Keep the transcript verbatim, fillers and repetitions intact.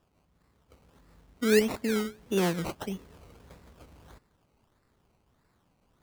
Местные новости.